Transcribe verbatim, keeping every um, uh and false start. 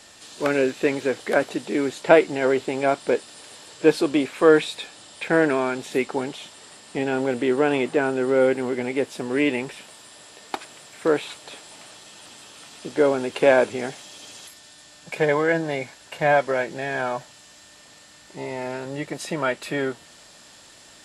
one of the things I've got to do is tighten everything up, but this will be first turn on sequence, and I'm going to be running it down the road and we're going to get some readings. First we'll go in the cab here. Okay, we're in the cab right now, and you can see my two